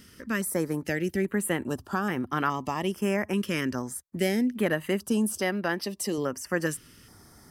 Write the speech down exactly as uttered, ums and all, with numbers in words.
by saving thirty-three percent with Prime on all body care and candles. Then get a fifteen stem bunch of tulips for just